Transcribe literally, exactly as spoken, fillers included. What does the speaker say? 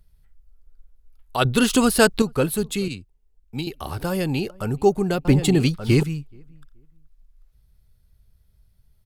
అదృష్టవశాత్తు కలిసొచ్చి మీ ఆదాయాన్ని అనుకోకుండా పెంచినవి ఏవి?